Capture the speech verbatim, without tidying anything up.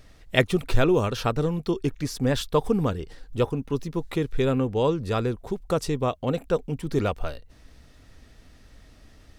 একজন খেলোয়াড় সাধারণত একটি স্ম্যাশ তখন মারে, যখন প্রতিপক্ষের ফেরানো বল জালের খুব কাছে বা অনেকটা উঁচুতে লাফায়।